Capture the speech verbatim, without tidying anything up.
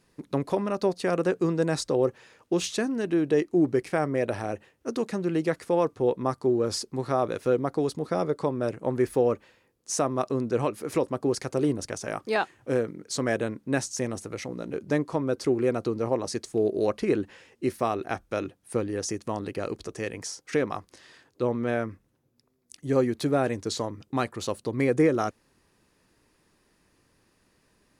De kommer att åtgärda det under nästa år, och känner du dig obekväm med det här, ja, då kan du ligga kvar på macOS Mojave, för macOS Mojave kommer, om vi får samma underhåll, förlåt, macOS Catalina ska jag säga, ja. um, som är den näst senaste versionen nu. Den kommer troligen att underhållas i två år till ifall Apple följer sitt vanliga uppdateringsschema. De uh, gör ju tyvärr inte som Microsoft och meddelar